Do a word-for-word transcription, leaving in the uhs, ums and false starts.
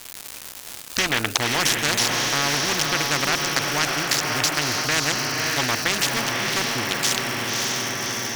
Tenen clonostes a alguns vertebrats aquàtics i es tant preden com a peixos i tortugues.